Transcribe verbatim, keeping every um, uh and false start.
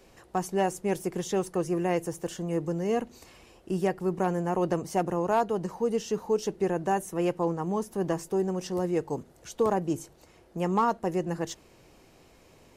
Пасля смерці Крышэўскага з'яўляецца старшынёй бэ эн ер і, як выбраны народам сябра ўраду, адыходзячы хоча перадаць свае паўнамоцтвы дастойнаму чалавеку. Што рабіць? Няма адпаведнага